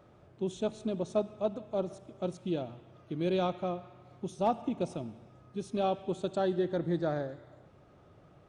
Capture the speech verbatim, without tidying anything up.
तो उस शख्स ने बस अद अर्ज किया कि मेरे आका, उस ज़ात की कसम जिसने आपको सच्चाई देकर भेजा है,